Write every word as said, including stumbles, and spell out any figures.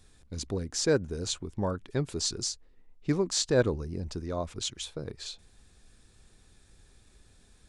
As Blake said this with marked emphasis, he looked steadily into the officer's face.